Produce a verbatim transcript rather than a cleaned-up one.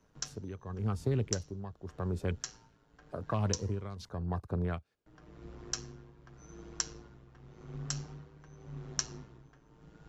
joka on ihan selkeästi matkustamisen kahden eri Ranskan matkan. Ja